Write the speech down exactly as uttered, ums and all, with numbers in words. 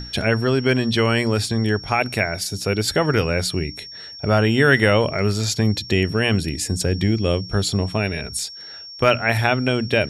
I've really been enjoying listening to your podcast since I discovered it last week. About a year ago, I was listening to Dave Ramsey since I do love personal finance. But I have no debt